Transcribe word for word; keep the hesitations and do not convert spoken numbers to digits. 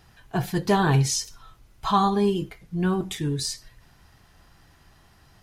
A Fadais, polygnotus.